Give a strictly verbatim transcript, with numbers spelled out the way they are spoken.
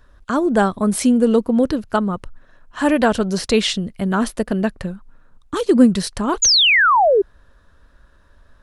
Alda, on seeing the locomotive come up, hurried out of the station and asked the conductor, "Are you going to start?"